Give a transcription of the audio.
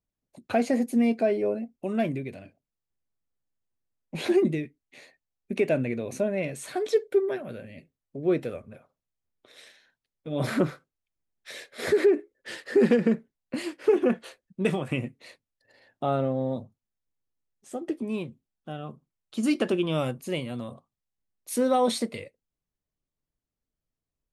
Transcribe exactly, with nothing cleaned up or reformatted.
会社説明会をね、オンラインで受けたのよ。オンラインで受けたんだけど、それね、さんじゅっぷんまえまでね、覚えてたんだよ。でもでもね、あの、その時に、あの、気づいた時には常にあの、通話をしてて、